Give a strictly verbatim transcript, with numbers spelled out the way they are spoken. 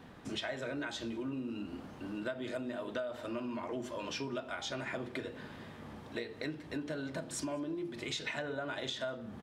مش عايز اغني عشان يقولوا ان ده بيغني او ده فنان معروف او مشهور، لا عشان انا حابب كده. انت انت اللي انت بتسمعه مني بتعيش الحاله اللي انا عايشها